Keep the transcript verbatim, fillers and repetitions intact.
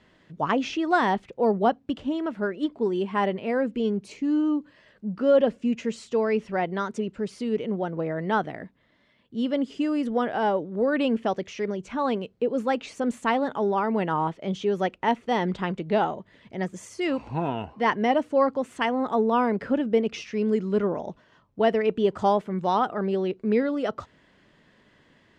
Why she left or what became of her equally had an air of being too good a future story thread not to be pursued in one way or another. Even Huey's one, uh, wording felt extremely telling. It was like some silent alarm went off and she was like, F them, time to go. And as a soup, huh. that metaphorical silent alarm could have been extremely literal, whether it be a call from Vought or merely, merely a call.